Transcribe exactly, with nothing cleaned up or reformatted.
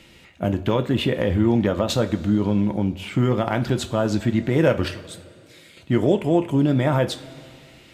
eine deutliche Erhöhung der Wassergebühren und höhere Eintrittspreise für die Bäder beschlossen. Die rot-rot-grüne Mehrheits